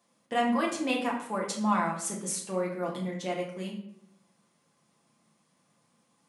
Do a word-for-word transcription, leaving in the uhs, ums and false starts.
But I'm going to make up for it tomorrow, said the Story Girl energetically.